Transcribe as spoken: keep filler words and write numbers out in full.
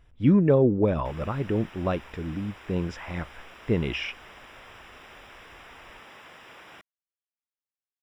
You know well that I don't like to leave things half-finished.